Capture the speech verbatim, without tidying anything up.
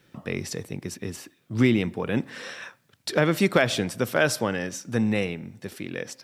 based, I think, is, is really important. I have a few questions. The first one is the name, the Fee List.